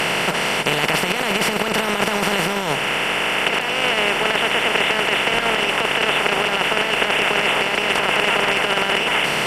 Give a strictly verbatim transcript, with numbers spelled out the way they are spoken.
En la Castellana, aquí se encuentra Marta González Nomo. ¿Qué tal? Eh, buenas noches, impresionante escena. Un helicóptero sobrevuela la zona, el tráfico en este área, el corazón económico de Madrid.